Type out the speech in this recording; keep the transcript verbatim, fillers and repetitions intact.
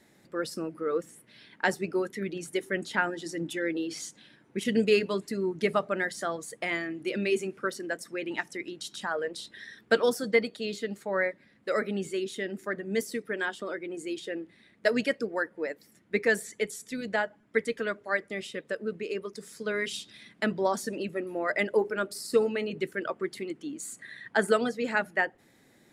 personal growth. As we go through these different challenges and journeys, we shouldn't be able to give up on ourselves and the amazing person that's waiting after each challenge, but also dedication for the organization, for the Miss Supranational organization that we get to work with, because it's through that particular partnership that we'll be able to flourish and blossom even more and open up so many different opportunities. As long as we have that